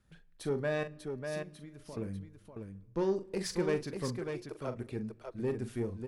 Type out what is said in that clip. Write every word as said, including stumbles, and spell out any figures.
To a man, to a man, to be the following. following. Bull excavated, Bull excavated from the publican, led the field.